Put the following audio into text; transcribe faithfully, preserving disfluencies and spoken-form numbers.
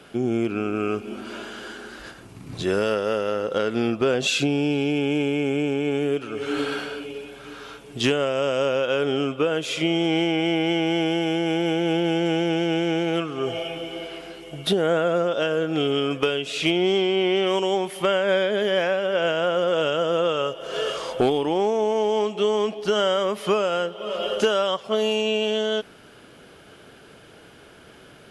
جاء البشير جاء البشير جاء البشير فيا ورود تفتحي